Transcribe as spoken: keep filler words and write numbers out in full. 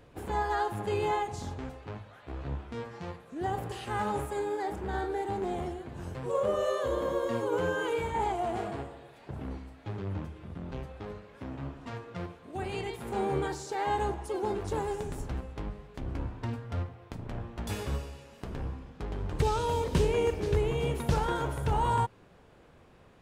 Fell off the edge, left the house and left my middle name. Ooh, yeah. Waited for my shadow to undress.